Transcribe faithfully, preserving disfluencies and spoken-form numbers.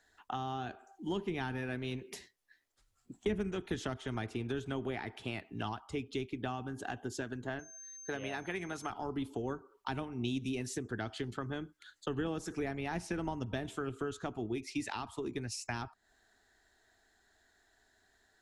Uh, looking at it, I mean, given the construction of my team, there's no way I can't not take J K. Dobbins at the seven ten. Because, I mean, yeah. I'm getting him as my R B four. I don't need the instant production from him. So, realistically, I mean, I sit him on the bench for the first couple of weeks. He's absolutely going to snap